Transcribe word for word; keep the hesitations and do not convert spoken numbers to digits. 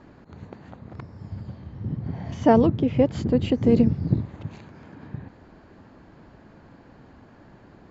saluki feat сто четыре